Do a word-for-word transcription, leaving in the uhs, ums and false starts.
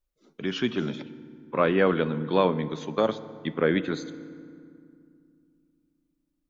Решительность, проявленная главами государств и правительств,